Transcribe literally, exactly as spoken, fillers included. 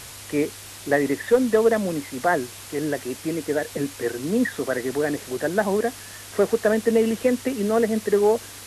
que la dirección de obra municipal, que es la que tiene que dar el permiso para que puedan ejecutar las obras, fue justamente negligente y no les entregó